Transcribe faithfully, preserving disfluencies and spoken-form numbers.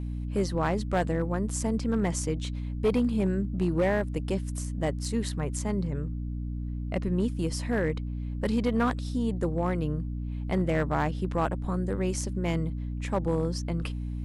His wise brother once sent him a message, bidding him beware of the gifts that Zeus might send him. Epimetheus heard, but he did not heed the warning, and thereby he brought upon the race of men troubles and